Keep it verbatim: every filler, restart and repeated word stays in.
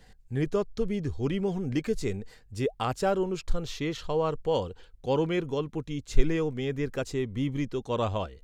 নৃতত্ত্ববিদ হরিমোহন লিখেছেন যে, আচার অনুষ্ঠান শেষ হওয়ার পর করমের গল্পটি ছেলে ও মেয়েদের কাছে বিবৃত করা হয়।